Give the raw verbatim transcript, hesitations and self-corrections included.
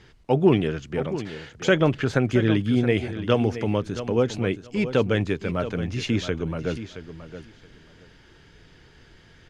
Ogólnie rzecz biorąc, Ogólnie rzecz biorąc przegląd piosenki przegląd religijnej, religijnej domów pomocy domów społecznej, pomocy społecznej i to będzie tematem, i to będzie dzisiejszego, tematem magazynu. dzisiejszego magazynu.